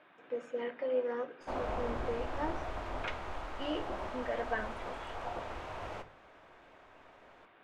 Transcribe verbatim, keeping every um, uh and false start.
especial calidad sus lentejas y garbanzos.